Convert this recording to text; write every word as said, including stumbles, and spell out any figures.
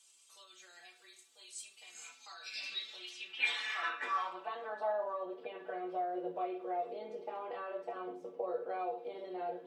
Closure, every place you can park, every place you can park, where all the vendors are, where all the campgrounds are, the bike route into town, out of town, support route, in and out of